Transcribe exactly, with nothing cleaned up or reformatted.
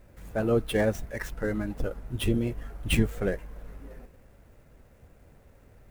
fellow jazz experimenter Jimmy Giuffre.